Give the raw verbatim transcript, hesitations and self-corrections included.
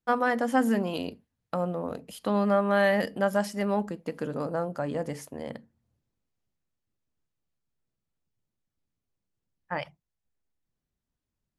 名前出さずに、あの、人の名前、名指しで文句言ってくるのはなんか嫌ですね。はい。